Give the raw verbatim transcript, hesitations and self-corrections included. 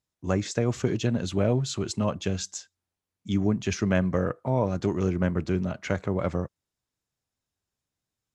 lifestyle footage in it as well. So it's not just, you won't just remember, oh, I don't really remember doing that trick or whatever.